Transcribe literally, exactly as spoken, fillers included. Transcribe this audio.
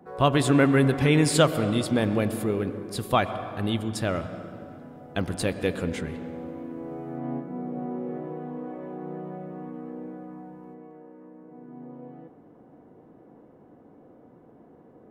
Poppy's remembering the pain and suffering these men went through and to fight an evil terror and protect their country.